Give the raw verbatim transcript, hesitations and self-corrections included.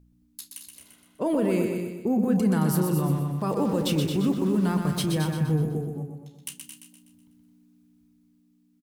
O nwere ugwu dị n'azụ ụlọ m. Kwa ụbọchị kpụrụkpụrụ na-akwachi ya bụ